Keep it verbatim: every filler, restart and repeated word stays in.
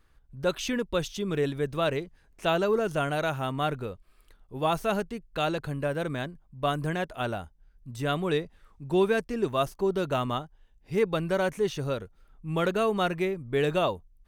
दक्षिण पश्चिम रेल्वेद्वारे चालवला जाणारा हा मार्ग वासाहतिक कालखंडादरम्यान बांधण्यात आला, ज्यामुळे गोव्यातील वास्को द गामा हे बंदराचे शहर मडगावमार्गे बेळगाव